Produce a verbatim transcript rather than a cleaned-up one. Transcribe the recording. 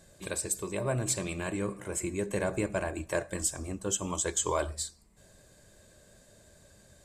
Mientras estudiaba en el seminario, recibió terapia para evitar pensamientos homosexuales.